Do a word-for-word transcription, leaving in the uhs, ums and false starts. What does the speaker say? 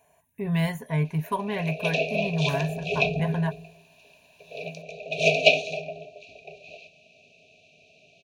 Humez a été formé à l'école héninoise par Bernard.